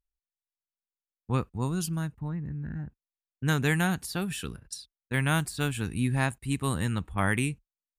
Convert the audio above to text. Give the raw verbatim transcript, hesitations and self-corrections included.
What what was my point in that? No, they're not socialists. They're not social. You have people in the party